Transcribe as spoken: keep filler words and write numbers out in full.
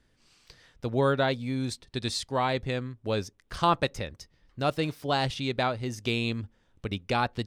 The word I used to describe him was competent. Nothing flashy about his game, but he got the